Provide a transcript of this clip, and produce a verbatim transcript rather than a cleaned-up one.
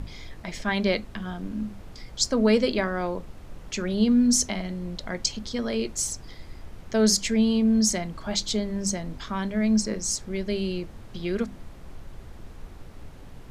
I find it, um, just the way that Yarrow dreams and articulates those dreams and questions and ponderings is really beautiful.